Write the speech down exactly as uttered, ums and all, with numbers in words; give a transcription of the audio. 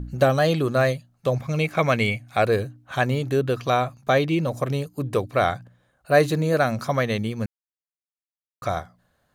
दानाय-लुनाय, दंफांनि खामानि आरो हानि दो-दोख्ला बायदि नखरनि उद्यगफ्रा रायजोनि रां खामायनायनि मोनसे फुंखा।